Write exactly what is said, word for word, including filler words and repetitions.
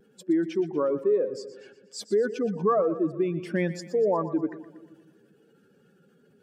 spiritual growth is. Spiritual growth is being transformed to become